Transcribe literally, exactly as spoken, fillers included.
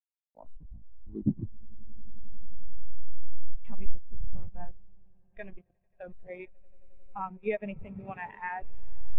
Tell me this is going to be so great. Um, do you have anything you want to add?